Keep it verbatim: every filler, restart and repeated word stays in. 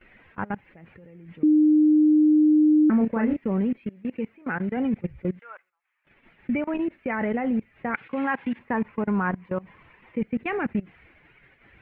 all'aspetto religioso. Vediamo quali sono i cibi che si mangiano in questo giorno. Devo iniziare la lista con la pizza al formaggio. Se si chiama pizza